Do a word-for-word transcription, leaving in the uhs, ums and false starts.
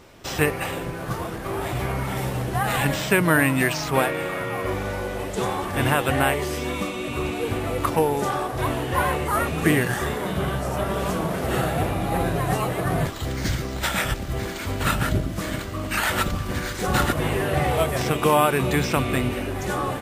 Sit and simmer in your sweat and have a nice cold beer. So go out and do something